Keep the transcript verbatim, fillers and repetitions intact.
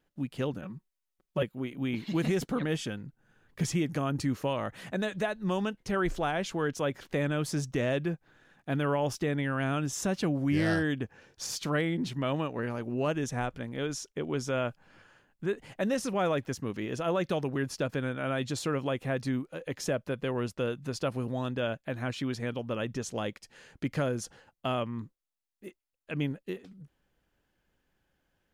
we killed him. Like we, we with his permission, because he had gone too far. And that, that momentary flash where it's like Thanos is dead and they're all standing around is such a weird, yeah. strange moment where you're like, what is happening? It was, it was, uh, th- and this is why I like this movie is I liked all the weird stuff in it. And I just sort of like had to accept that there was the, the stuff with Wanda and how she was handled that I disliked because, um, it, I mean, it,